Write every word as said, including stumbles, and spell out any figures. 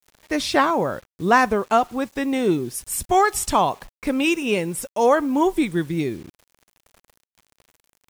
the shower, lather up with the news, sports talk, comedians, or movie reviews.